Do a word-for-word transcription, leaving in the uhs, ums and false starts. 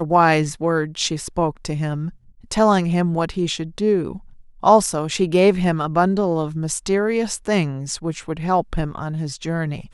wise words she spoke to him, telling him what he should do. Also, she gave him a bundle of mysterious things which would help him on his journey.